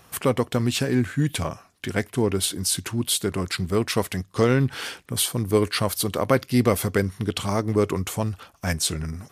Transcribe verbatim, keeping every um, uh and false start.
Doktor Michael Hüter, Direktor des Instituts der deutschen Wirtschaft in Köln, das von Wirtschafts- und Arbeitgeberverbänden getragen wird und von einzelnen